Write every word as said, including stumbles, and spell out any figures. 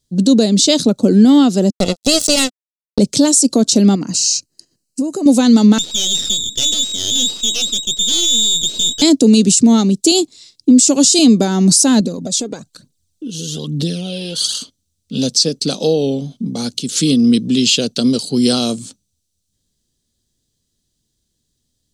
עובדו בהמשך לקולנוע ולטלוויזיה, לקלאסיקות של ממש. והוא כמובן ממש ומי בשמו האמיתי עם שורשים במוסד או בשב"כ. זו דרך לצאת לאור בעקיפין מבלי שאתה מחויב